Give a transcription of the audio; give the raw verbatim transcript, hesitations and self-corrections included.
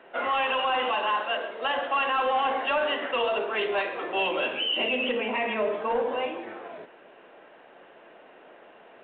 Mind away by that, but let's find out what our judges thought of the prefect's performance. Can we have your score, please?